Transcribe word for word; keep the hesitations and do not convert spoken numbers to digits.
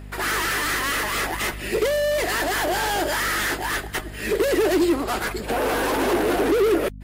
哎呀妈呀！